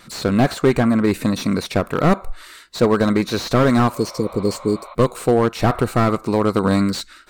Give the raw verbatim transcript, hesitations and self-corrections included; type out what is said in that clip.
So next week I'm going to be finishing this chapter up. So we're going to be just starting off this chapter this week, Book four, Chapter five of The Lord of the Rings,